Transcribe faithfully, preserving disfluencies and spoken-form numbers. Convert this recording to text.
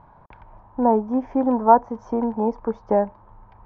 найди фильм двадцать семь дней спустя